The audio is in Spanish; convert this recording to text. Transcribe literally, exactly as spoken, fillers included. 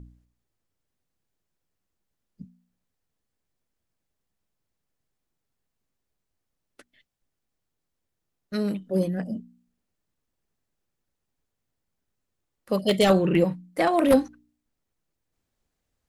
Mm, bueno, eh, porque te aburrió. Te aburrió.